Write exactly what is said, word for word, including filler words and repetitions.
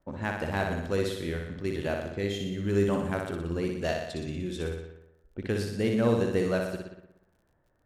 don't have to have in place for your completed application. You really don't have to relate that to the user because they know that they left it